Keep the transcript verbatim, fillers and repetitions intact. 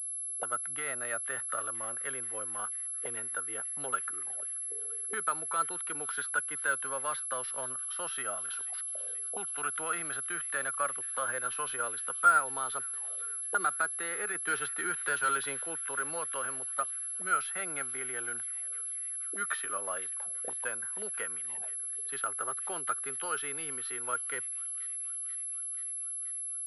geenejä tehtailemaan elinvoimaa enentäviä molekyyleja. Yypän mukaan tutkimuksista kiteytyvä vastaus on sosiaalisuus. Kulttuuri tuo ihmiset yhteen ja kartuttaa heidän sosiaalista pääomaansa. Tämä pätee erityisesti yhteisöllisiin kulttuurimuotoihin, mutta myös hengenviljelyn yksilölajit, kuten lukeminen, sisältävät kontaktin toisiin ihmisiin, vaikkei